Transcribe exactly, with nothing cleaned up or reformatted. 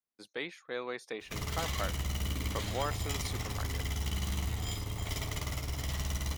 Base railway station car park from Morrisons Supermarket.